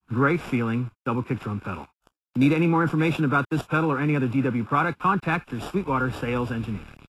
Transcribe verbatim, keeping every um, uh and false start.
Great feeling, double kick drum pedal. Need any more information about this pedal or any other D W product? Contact your Sweetwater sales engineer.